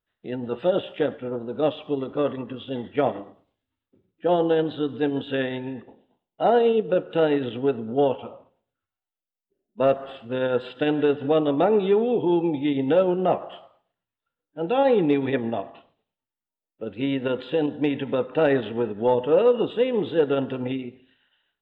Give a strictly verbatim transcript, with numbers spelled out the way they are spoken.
in the first chapter of the Gospel according to Saint John. John answered them, saying, I baptize with water, but there standeth one among you whom ye know not, and I knew him not. But he that sent me to baptize with water, the same said unto me,